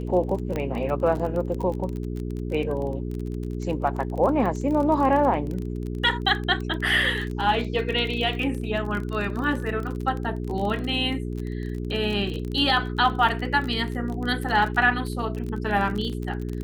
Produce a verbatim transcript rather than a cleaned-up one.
coco, que me imagino que va a ser arroz de coco, pero sin patacones, así no nos hará daño. Ay, yo creería que sí, amor, podemos hacer unos patacones eh, y a, aparte también hacemos una ensalada para nosotros, una ensalada mixta,